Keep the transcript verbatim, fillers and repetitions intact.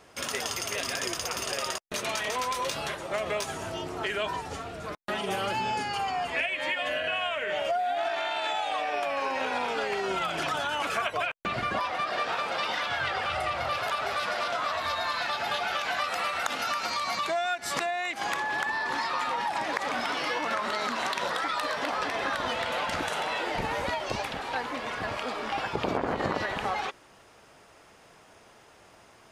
Ido. eighty on the nose! Good, Steve!